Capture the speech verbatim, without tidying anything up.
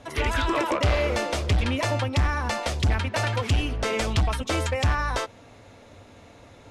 E se tu quer foder, tem que me acompanhar. Minha vida tá corrida, eu não posso te esperar.